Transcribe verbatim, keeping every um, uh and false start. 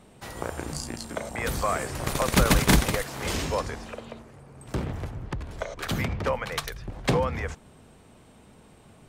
Be advised, hostile H C X being spotted. We're being dominated. Go on the...